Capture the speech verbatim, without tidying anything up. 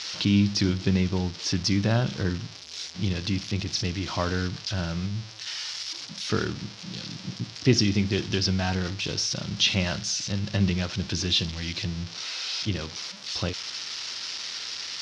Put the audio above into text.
lucky to have been able to do that, or you know, do you think it's maybe harder um, for you know, basically you think that there's a matter of just um, chance and ending up in a position where you can, you know, play?